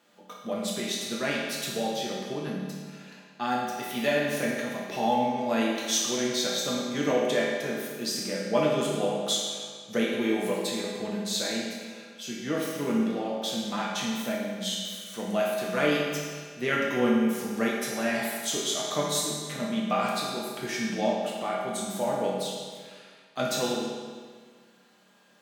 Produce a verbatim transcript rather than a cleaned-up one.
one space to the right towards your opponent. And if you then think of a Pong-like scoring system, your objective is to get one of those blocks right away over to your opponent's side. So you're throwing blocks and matching things from left to right, they're going from right to left, so it's a constant kind of wee battle of pushing blocks backwards and forwards until